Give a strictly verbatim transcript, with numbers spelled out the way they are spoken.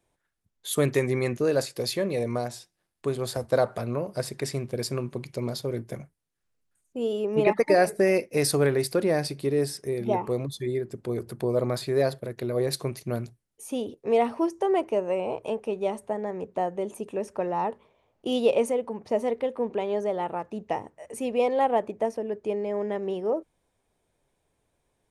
su entendimiento de la situación y además, pues los atrapa, ¿no? Hace que se interesen un poquito más sobre el tema. Sí, ¿En qué mira, te ju- quedaste eh, sobre la historia? Si quieres, eh, le ya. podemos seguir, te puedo, te puedo dar más ideas para que la vayas continuando. Sí, mira, justo me quedé en que ya están a mitad del ciclo escolar y ya es el, cum- se acerca el cumpleaños de la ratita. Si bien la ratita solo tiene un amigo,